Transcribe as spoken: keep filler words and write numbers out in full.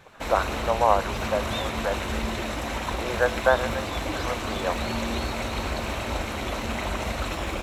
Stocking the lodge with that same bedroom. Even better than usual meal.